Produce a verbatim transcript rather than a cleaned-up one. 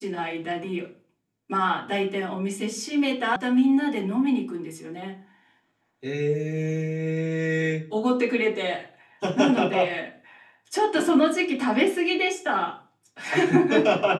の間にまあ大体お店閉めた後みんなで飲みに行くんですよね。えおごってくれて。なのでちょっとその時期食べ過ぎでした。